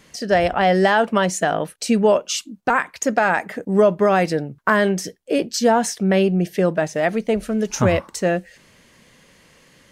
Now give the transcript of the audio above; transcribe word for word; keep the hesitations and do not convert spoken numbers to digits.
Today, I allowed myself to watch back-to-back Rob Brydon, and it just made me feel better. Everything from the trip oh. to